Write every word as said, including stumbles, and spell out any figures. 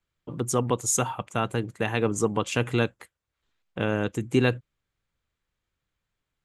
بتظبط الصحة بتاعتك، بتلاقي حاجة بتظبط شكلك، آه تدي لك.